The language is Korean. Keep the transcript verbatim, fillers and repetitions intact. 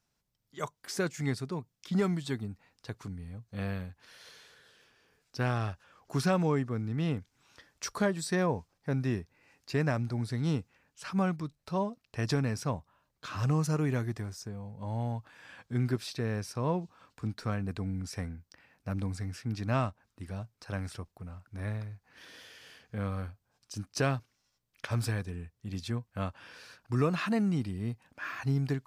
역사 중에서도 기념비적인 작품이에요. 예. 자, 구삼오이 번님이 축하해 주세요. 현디, 제 남동생이 삼월부터 대전에서 간호사로 일하게 되었어요. 어, 응급실에서 분투할 내 동생, 남동생 승진아, 네가 자랑스럽구나. 네, 어, 진짜 감사해야 될 일이죠. 아, 물론 하는 일이 많이 힘들